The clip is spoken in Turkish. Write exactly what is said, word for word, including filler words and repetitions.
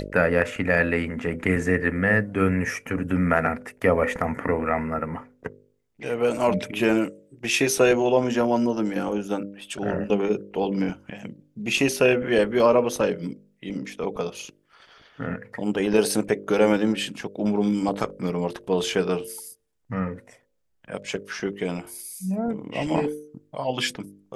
Daha yaş ilerleyince gezerime dönüştürdüm ben artık yavaştan programlarımı. Ya ben artık yani bir şey sahibi olamayacağım anladım ya. O yüzden hiç Evet. umurumda bile olmuyor. Yani bir şey sahibi ya bir araba sahibiyim işte o kadar. Evet. Onu da ilerisini pek göremediğim için çok umuruma takmıyorum artık bazı şeyler. Evet. Yapacak bir şey yok yani. Ya Ama işte alıştım.